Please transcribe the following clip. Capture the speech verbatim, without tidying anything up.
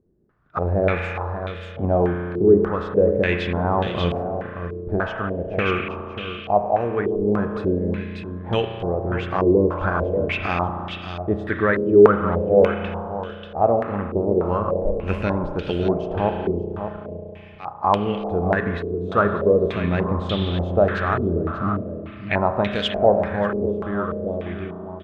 I have, I have, you know, three plus decades now of, of pastoring a church. I've always wanted to, to help brothers. I love pastors. I, it's the great joy of my heart. I don't want to bottle up the things that the Lord's taught me. I, I want to maybe save a brother from making some of the mistakes I do. And I think that's part of the heart and the spirit of why we do.